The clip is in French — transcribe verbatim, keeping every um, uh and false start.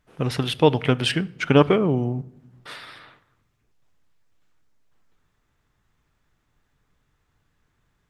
À la salle de sport, donc la muscu. Tu connais un peu ou...